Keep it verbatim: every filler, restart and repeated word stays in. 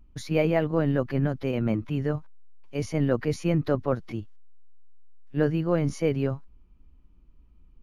Si hay algo en lo que no te he mentido, es en lo que siento por ti. Lo digo en serio,